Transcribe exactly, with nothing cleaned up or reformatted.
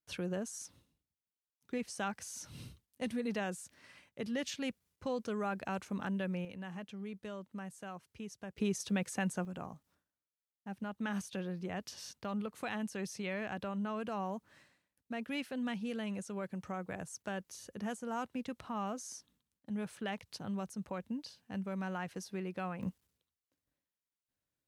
through this. Grief sucks. It really does. It literally pulled the rug out from under me, and I had to rebuild myself piece by piece to make sense of it all. I've not mastered it yet. Don't look for answers here. I don't know it all. My grief and my healing is a work in progress, but it has allowed me to pause and reflect on what's important and where my life is really going.